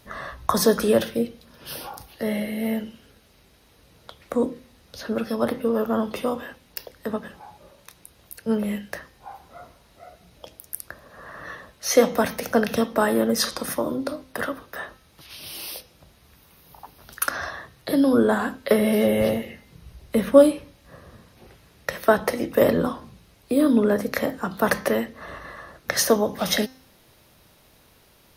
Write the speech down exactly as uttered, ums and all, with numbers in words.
قصدي في boh, sembra che vuole piovere ma non piove e vabbè, niente. Sì, a parte i cani che abbaiano in sottofondo, però vabbè. E nulla, e, e voi che fate di bello? Io nulla di che, a parte che stavo facendo